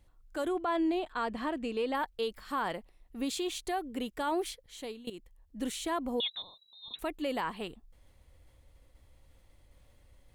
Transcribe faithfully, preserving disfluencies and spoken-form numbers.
करूबांने आधार दिलेला एक हार विशिष्ट ग्रीकांश शैलीत दृश्याभोवती आपटलेला आहे.